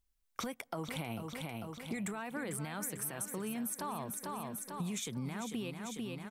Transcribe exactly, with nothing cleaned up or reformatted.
Click OK. OK. Your driver is now successfully installed. You should now be able to